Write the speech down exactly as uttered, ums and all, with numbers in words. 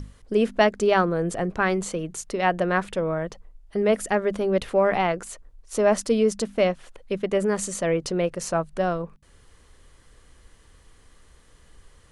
Leave back the almonds and pine seeds to add them afterward, and mix everything with four eggs, so as to use the fifth if it is necessary to make a soft dough.